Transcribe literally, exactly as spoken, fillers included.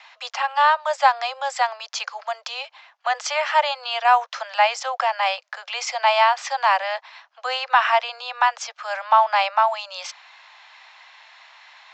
बिथाङा मोजाङै मोजां मिथिगौमोन दि मोनसे हारिनि राव थुनलाइ जौगानाय गोग्लैसोनाया सोनारो बै माहारिनि मानसिफोर मावनाय मावैनि